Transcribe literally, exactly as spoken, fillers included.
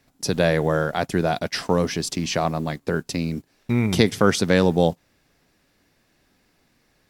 today where I threw that atrocious tee shot on like thirteen, mm. kicked first available.